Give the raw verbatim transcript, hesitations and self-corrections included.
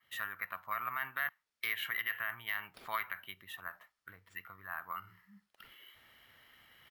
képviselőket a parlamentben, és hogy egyáltalán milyen fajta képviselet létezik a világon.